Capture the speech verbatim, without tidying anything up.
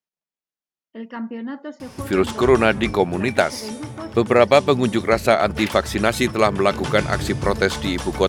Virus corona di komunitas. Beberapa pengunjuk rasa anti vaksinasi telah melakukan aksi protes di ibu kota